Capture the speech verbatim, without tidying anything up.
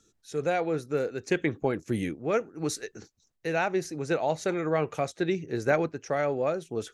So that was the the tipping point for you. What was it? It obviously, was it all centered around custody? Is that what the trial was? Was